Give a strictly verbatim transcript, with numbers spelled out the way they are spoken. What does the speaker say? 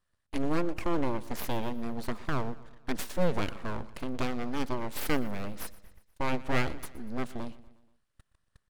In one corner of the ceiling there was a hole, and through that hole came down a ladder of sun rays, very bright and lovely.